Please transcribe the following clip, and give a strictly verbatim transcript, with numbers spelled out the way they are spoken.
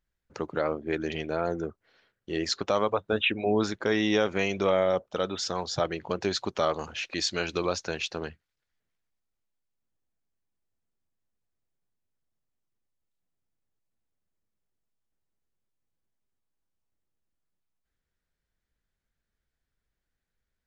procurava ver legendado. E aí escutava bastante música e ia vendo a tradução, sabe? Enquanto eu escutava. Acho que isso me ajudou bastante também.